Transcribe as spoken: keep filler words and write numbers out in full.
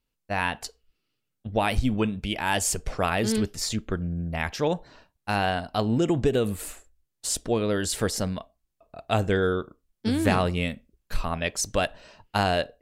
that why he wouldn't be as surprised mm. with the supernatural. Uh, a little bit of spoilers for some other mm. Valiant comics, but uh,